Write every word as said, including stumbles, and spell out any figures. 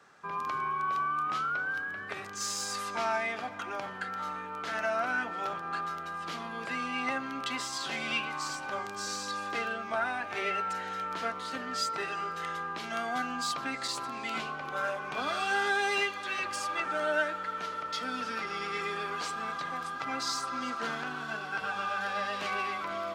It's five o'clock and I walk through the empty streets. Thoughts fill my head, but then still no one speaks to me. My mind takes me back to the years that have passed me by.